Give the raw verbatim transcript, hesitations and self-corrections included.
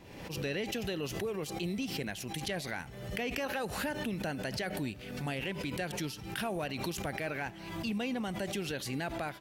Los derechos de los pueblos indígenas sutichasga. Kaikarga hatun tantachakui, mayren pitarchus, jawarikus pakarga, y maina mantachus rexinapag,